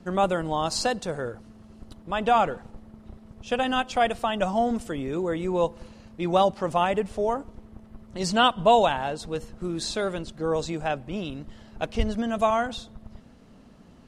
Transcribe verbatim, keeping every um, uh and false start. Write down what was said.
Her mother-in-law said to her, "My daughter, should I not try to find a home for you where you will be well provided for? Is not Boaz, with whose servants' girls you have been, a kinsman of ours?"